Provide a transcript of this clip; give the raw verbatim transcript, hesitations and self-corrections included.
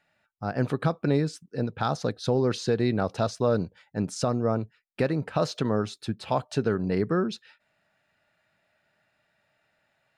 Uh, and for companies in the past, like SolarCity, now Tesla and, and Sunrun, getting customers to talk to their neighbors